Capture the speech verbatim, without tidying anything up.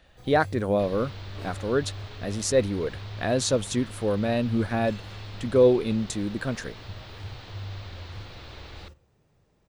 He acted, however, afterwards, as he said he would, as substitute for a man who had to go into the country.